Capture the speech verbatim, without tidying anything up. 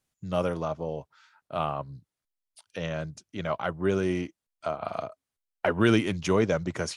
another level. Um, and, you know, I really, uh, I really enjoy them because